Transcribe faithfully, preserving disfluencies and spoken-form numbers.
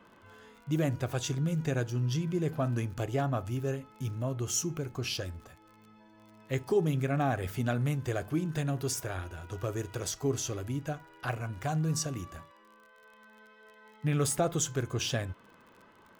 Diventa facilmente raggiungibile quando impariamo a vivere in modo supercosciente. È come ingranare finalmente la quinta in autostrada dopo aver trascorso la vita arrancando in salita. Nello stato supercosciente